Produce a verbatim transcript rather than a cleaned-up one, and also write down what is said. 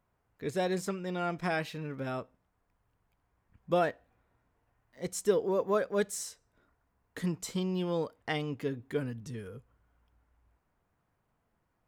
because that is something that I'm passionate about. But it's still, what what what's continual anger gonna do?